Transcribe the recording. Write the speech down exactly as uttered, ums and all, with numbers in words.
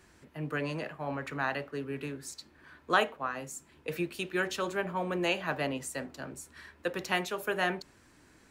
and bringing it home are dramatically reduced. Likewise, if you keep your children home when they have any symptoms, the potential for them